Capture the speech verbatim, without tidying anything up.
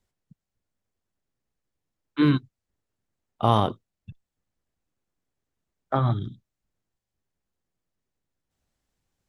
嗯啊嗯